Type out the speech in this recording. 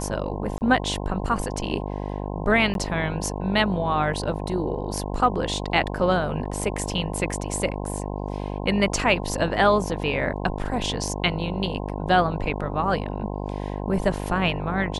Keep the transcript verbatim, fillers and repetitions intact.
so with much pomposity, Brantôme's Memoirs of Duels, published at Cologne, sixteen sixty-six, in the types of Elsevier, a precious and unique vellum paper volume, with a fine margin.